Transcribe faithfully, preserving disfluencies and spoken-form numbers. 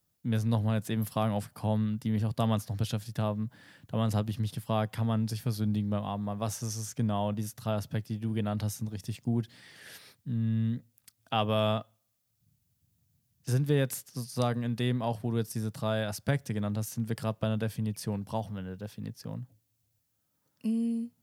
mir sind nochmal jetzt eben Fragen aufgekommen, die mich auch damals noch beschäftigt haben. Damals habe ich mich gefragt, kann man sich versündigen beim Abendmahl? Was ist es genau? Diese drei Aspekte, die du genannt hast, sind richtig gut. Aber sind wir jetzt sozusagen in dem, auch wo du jetzt diese drei Aspekte genannt hast, sind wir gerade bei einer Definition? Brauchen wir eine Definition?